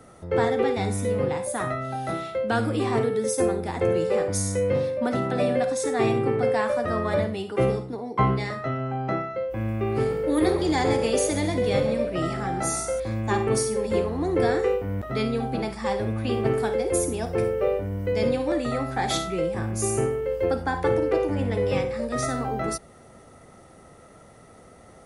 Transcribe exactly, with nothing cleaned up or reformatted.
para balansin yung lasa bago ihalo dun sa mangga at grahams. Mali pala yung nakasanayan kong pagkakagawa ng mango float noong una. Unang ilalagay sa lalagyan yung grahams, tapos yung himong mangga, then yung pinaghalong cream at condensed milk, then yung huli yung crushed grahams. Pagpapatong-patungin lang yan hanggang sa maubos.